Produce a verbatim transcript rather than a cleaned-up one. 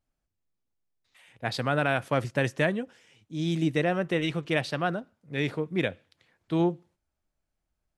La chamana la fue a visitar este año y literalmente le dijo que la chamana le dijo, mira, tú